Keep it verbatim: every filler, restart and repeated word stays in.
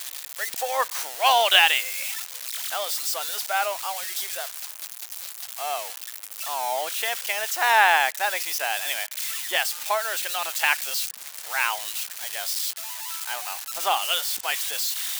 Ring four, Crawdaddy. Now listen, son, in this battle, I want you to keep that... Oh. Oh, champ can't attack. That makes me sad. Anyway. Yes, partners cannot attack this round, I guess. I don't know. Huzzah, let us fight this